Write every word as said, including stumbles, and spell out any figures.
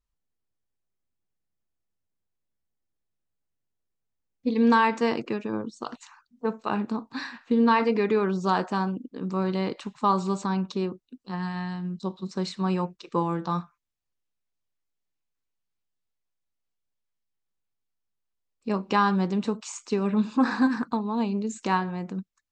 Filmlerde görüyoruz zaten. Yok pardon. Filmlerde görüyoruz zaten böyle çok fazla sanki eee toplu taşıma yok gibi orada. Yok gelmedim çok istiyorum ama henüz gelmedim.